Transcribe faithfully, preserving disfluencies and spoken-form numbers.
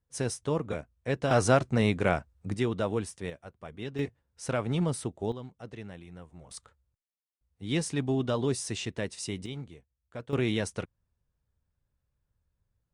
CS:TORGO – это азартная игра, где удовольствие от победы сравнимо с уколом адреналина в мозг. Если бы удалось сосчитать все деньги, которые я стар...